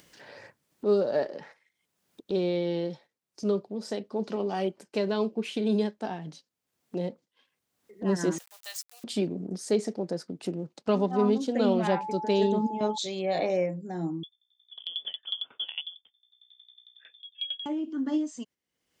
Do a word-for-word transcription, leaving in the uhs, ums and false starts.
O eh eh, tu não consegue controlar e tu quer dar um cochilinho à tarde, né. Não sei se Exato. acontece contigo, não sei se acontece contigo, Não, não provavelmente tenho não, já que tu hábito de tem dormir ao dia. É, não. Aí também, assim